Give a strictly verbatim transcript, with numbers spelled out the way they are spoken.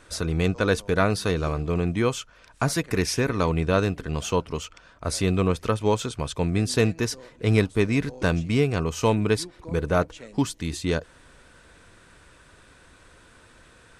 Se alimenta la esperanza y el abandono en Dios, hace crecer la unidad entre nosotros, haciendo nuestras voces más convincentes en el pedir también a los hombres verdad, justicia